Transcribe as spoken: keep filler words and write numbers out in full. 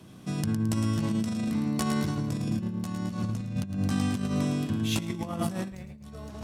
She was an angel.